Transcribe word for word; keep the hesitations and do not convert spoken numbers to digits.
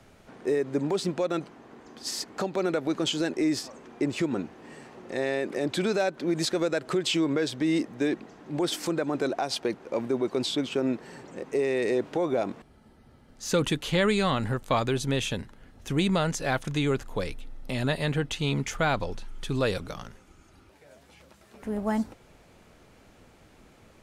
Uh, the most important component of reconstruction is in human. And, and to do that, we discovered that culture must be the most fundamental aspect of the reconstruction uh, program. So to carry on her father's mission, three months after the earthquake, Anna and her team traveled to Leogán. We went